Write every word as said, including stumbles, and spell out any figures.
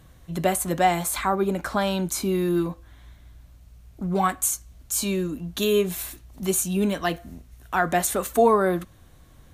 the best of the best? How are we going to claim to want to give this unit like our best foot forward